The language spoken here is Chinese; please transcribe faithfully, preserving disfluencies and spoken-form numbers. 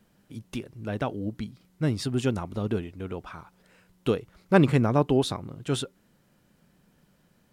一点来到五笔，那你是不是就拿不到 百分之六点六六？ 对，那你可以拿到多少呢？就是